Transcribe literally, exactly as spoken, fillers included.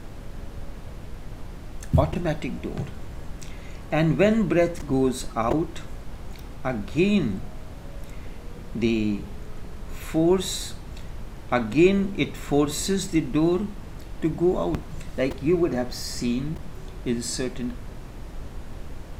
automatic door. And when breath goes out, again the force, again it forces the door to go out, like you would have seen in certain